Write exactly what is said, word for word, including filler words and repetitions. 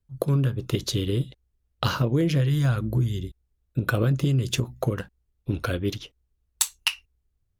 okunda bitekyere ahabw'enjara eyagwire nkaba ntiine kyokukora nkabirya.